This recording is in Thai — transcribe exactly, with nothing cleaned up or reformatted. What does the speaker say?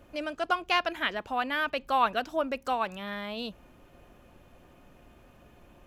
นี่มันก็ต้องแก้ปัญหาเฉพาะหน้าไปก่อนก็ทนไปก่อนไง